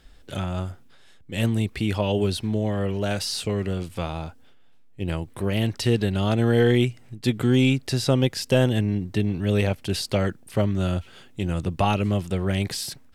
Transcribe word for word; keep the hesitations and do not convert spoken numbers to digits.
uh, Manly P. Hall was more or less sort of, uh, you know, granted an honorary degree to some extent and didn't really have to start from the, you know, the bottom of the ranks